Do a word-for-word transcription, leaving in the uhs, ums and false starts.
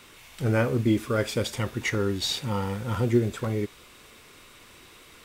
and that would be for excess temperatures, uh, one hundred twenty